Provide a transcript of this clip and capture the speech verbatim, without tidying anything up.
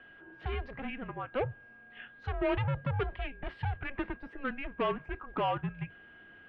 Sage green అనమాట. So body మొత్తం మనకి ఇండస్ట్రియల్ ప్రింట్ వచ్చేసిందండి. ఆబ్వియస్లీ ఒక గార్డెన్ ని